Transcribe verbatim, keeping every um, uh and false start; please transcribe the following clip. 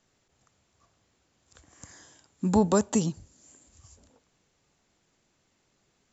буба ты